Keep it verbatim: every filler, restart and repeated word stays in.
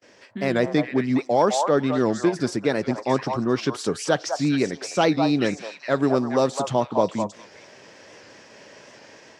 And I think when you are starting your own business, again, I think entrepreneurship's so sexy and exciting, and everyone loves to talk about being